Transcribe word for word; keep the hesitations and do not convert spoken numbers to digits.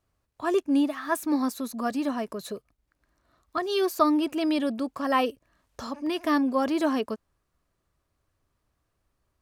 अलिक निराश महसुस गरिरहेको छु अनि यो सङ्गीतले मेरो दुःखलाई थप्ने काम गरिरहेको।